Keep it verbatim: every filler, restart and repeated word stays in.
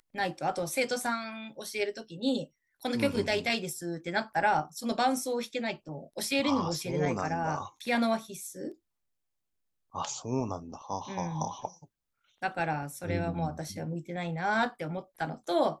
ないと。あと、生徒さん教えるときに、この曲歌いたいですってなったら、その伴奏を弾けないと、教えるにも教えれないから、ピアノは必須。あ、そうなんだ。はははは。だから、それはもう私は向いてないなって思ったのと、